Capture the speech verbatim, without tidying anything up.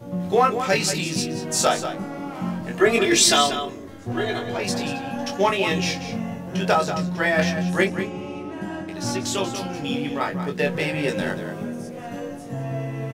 Go on Paiste site and bring in your sound. Bring in a Paiste twenty inch two thousand two Crash. Bring in a six oh two medium ride. Put that baby in there.